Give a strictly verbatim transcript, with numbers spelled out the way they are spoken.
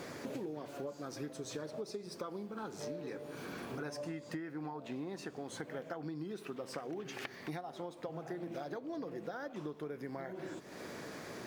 Pulou uma foto nas redes sociais que vocês estavam em Brasília. Parece que teve uma audiência com o secretário, o ministro da Saúde, em relação ao Hospital Maternidade. Alguma novidade, doutora Edmar?